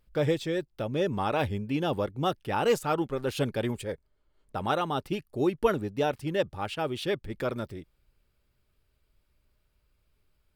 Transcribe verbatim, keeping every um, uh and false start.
કહે છે, તમે મારા હિન્દીના વર્ગમાં ક્યારે સારું પ્રદર્શન કર્યું છે? તમારામાંથી કોઈ પણ વિદ્યાર્થીને ભાષા વિશે ફિકર નથી.